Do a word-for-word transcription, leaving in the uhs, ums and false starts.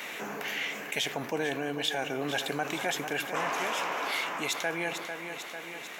que se compone de nueve mesas redondas temáticas y tres ponencias y está abierta, está abierta, está abierta.